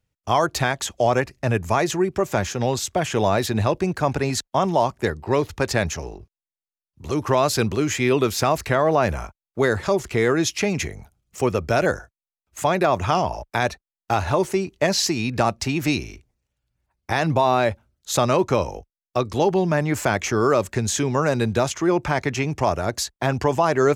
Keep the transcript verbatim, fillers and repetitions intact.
Our tax, audit, and advisory professionals specialize in helping companies unlock their growth potential. Blue Cross and Blue Shield of South Carolina, where healthcare is changing for the better. Find out how at a healthy s c dot t v. And by Sunoco, a global manufacturer of consumer and industrial packaging products and provider of